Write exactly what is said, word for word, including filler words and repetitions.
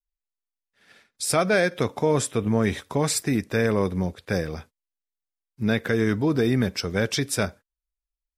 Sada eto kost od mojih kosti i telo od mog tela. Neka joj bude ime čovečica,